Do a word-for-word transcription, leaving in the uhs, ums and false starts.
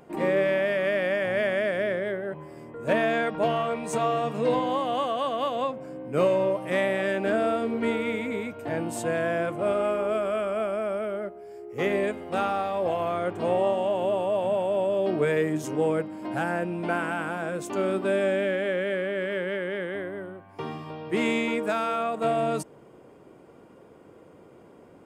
care. Their bonds of love no enemy can sever. If thou art always Lord and Master there, be thou the